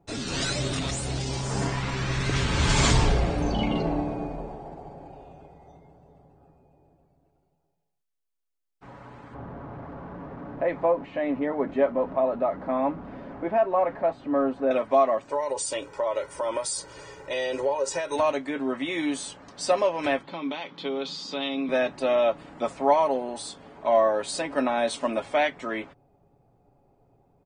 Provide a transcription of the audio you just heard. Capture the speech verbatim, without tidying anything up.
Hey folks, Shane here with jet boat pilot dot com. We've had a lot of customers that have bought our throttle sync product from us, and while it's had a lot of good reviews, some of them have come back to us saying that uh, the throttles are synchronized from the factory.